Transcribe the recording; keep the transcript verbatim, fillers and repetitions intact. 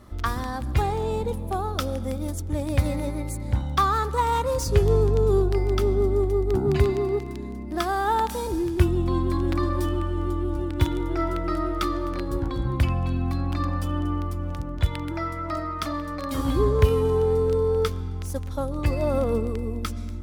I've waited for this bliss. I'm glad it's you loving me. Do you suppose